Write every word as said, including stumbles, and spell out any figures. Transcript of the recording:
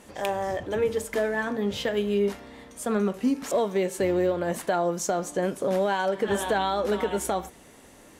Uh, let me just go around and show you some of my peeps. Obviously we all know Style with Substance. Oh wow, look at the style, look at the substance.